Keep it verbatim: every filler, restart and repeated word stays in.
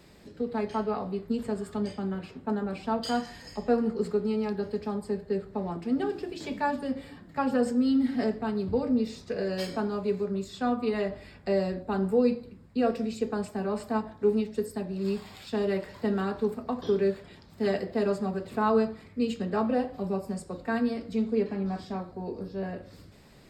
Tutaj padła obietnica ze strony pana, pana marszałka o pełnych uzgodnieniach dotyczących tych połączeń. No oczywiście każdy, każda z gmin, pani burmistrz, panowie burmistrzowie, pan wójt i oczywiście pan starosta również przedstawili szereg tematów, o których te, te rozmowy trwały. Mieliśmy dobre, owocne spotkanie. Dziękuję panie marszałku, że